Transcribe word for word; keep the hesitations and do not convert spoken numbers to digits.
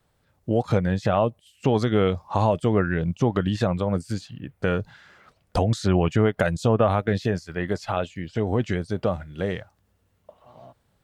我可能想要做这个好好做个人，做个理想中的自己的同时，我就会感受到它跟现实的一个差距，所以我会觉得这段很累啊。